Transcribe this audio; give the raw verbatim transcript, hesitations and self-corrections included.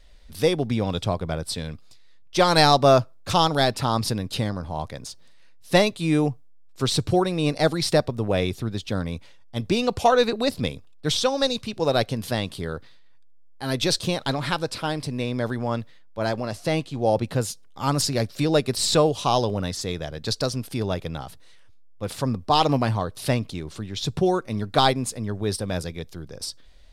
They will be on to talk about it soon. John Alba, Conrad Thompson, and Cameron Hawkins. Thank you for supporting me in every step of the way through this journey and being a part of it with me. There's so many people that I can thank here, and I just can't, I don't have the time to name everyone, but I want to thank you all because, honestly, I feel like it's so hollow when I say that. It just doesn't feel like enough. But from the bottom of my heart, thank you for your support and your guidance and your wisdom as I get through this.